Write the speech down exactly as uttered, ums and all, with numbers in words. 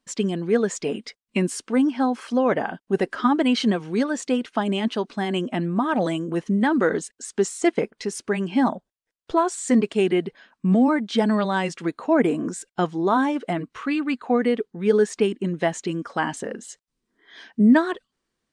investing in real estate in Spring Hill, Florida, with a combination of real estate financial planning and modeling with numbers specific to Spring Hill, plus syndicated more generalized recordings of live and pre-recorded real estate investing classes. Not